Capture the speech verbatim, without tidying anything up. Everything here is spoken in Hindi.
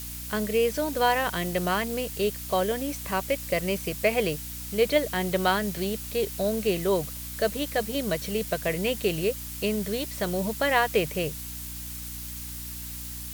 अंग्रेजों द्वारा अंडमान में एक कॉलोनी स्थापित करने से पहले, लिटिल अंडमान द्वीप के ओंगे लोग कभी कभी मछली पकड़ने के लिए इन द्वीप समूह पर आते थे।